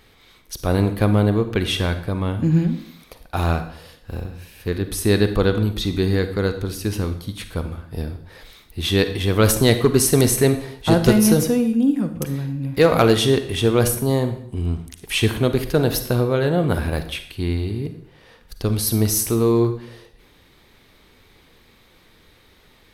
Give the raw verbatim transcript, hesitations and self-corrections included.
s panenkama nebo plišákama. Mm-hmm. A Filip si jede podobný příběhy, akorát prostě s autíčkama, jo. Že, že vlastně jako by si myslím, že ale to, to je co... něco jiného podle mě. Jo, ale že, že vlastně všechno bych to nevztahoval jenom na hračky, v tom smyslu,